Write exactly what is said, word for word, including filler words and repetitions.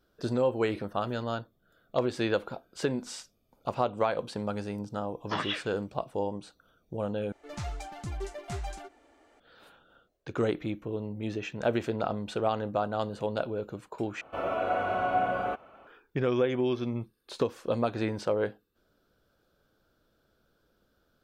There's no other way you can find me online. Obviously, I've since I've had write-ups in magazines now, obviously certain platforms want to know the great people and musicians, everything that I'm surrounded by now in this whole network of cool sh you know, labels and stuff, and magazines, sorry.